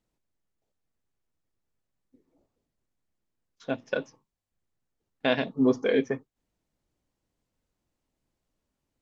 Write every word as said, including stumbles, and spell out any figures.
আচ্ছা আচ্ছা। হ্যাঁ হ্যাঁ, বুঝতে পেরেছি।